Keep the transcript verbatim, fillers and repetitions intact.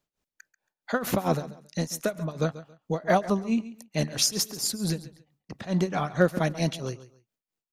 Her father and stepmother were elderly, and her sister Susan depended on her financially.